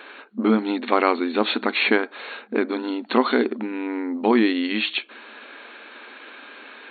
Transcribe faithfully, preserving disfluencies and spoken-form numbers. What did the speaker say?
byłem w niej dwa razy i zawsze tak się do niej trochę boję iść.